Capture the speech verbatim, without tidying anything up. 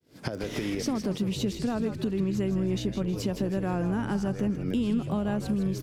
Są to oczywiście sprawy, którymi zajmuje się Policja Federalna, a zatem im oraz Ministerstwo